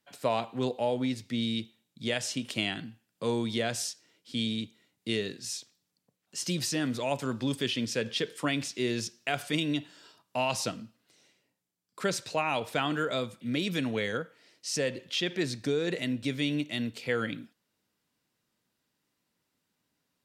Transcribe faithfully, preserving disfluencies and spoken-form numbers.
thought will always be, yes, he can. Oh, yes, he is. Steve Sims, author of Bluefishing, said Chip Franks is effing awesome. Chris Plow, founder of Mavenware, said Chip is good and giving and caring.